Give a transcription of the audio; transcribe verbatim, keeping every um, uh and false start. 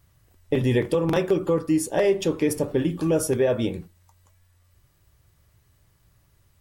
El director Michael Curtiz ha hecho que esta película se vea bien.